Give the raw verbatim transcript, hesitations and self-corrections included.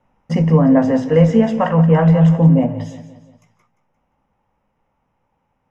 Situen les esglésies parroquials i els convents.